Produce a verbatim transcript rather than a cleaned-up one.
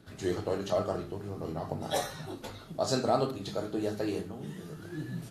Yo dije, todavía le echaba el carrito, lo irá con nada. Vas entrando, el pinche carrito ya está lleno.